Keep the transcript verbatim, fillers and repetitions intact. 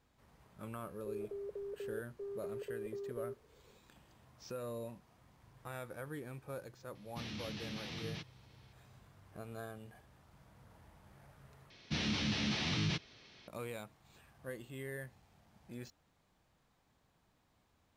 I'm not really sure, but I'm sure these two are. So I have every input except one plugged in right here, and then oh yeah, right here you